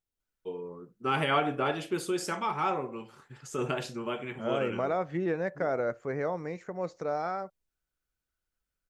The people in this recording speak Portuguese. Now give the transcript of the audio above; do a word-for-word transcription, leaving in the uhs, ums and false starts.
Na realidade, as pessoas se amarraram no personagem do Wagner Moura, Ai, né? maravilha, né, cara? Foi realmente para mostrar